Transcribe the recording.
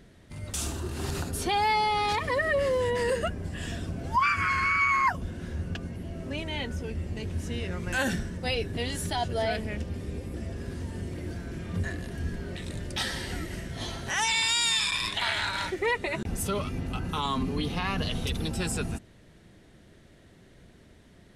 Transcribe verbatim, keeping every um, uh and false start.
Lean in so they can see you. Uh, Wait, there's a stoplight. Right here. So, um, we had a hypnotist at the